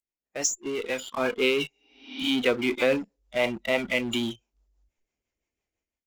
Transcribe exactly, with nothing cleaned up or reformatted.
S A F R A E W L and M N D.